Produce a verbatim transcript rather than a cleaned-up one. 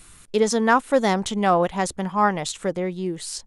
It is enough for them to know it has been harnessed for their use.